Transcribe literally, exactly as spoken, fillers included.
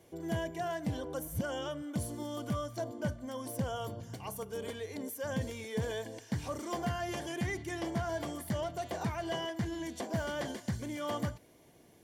لكان القسام بصموده ثبتنا وسام عصدر الإنسانية. حر ما يغريك المال وصوتك أعلى من الجبال من يومك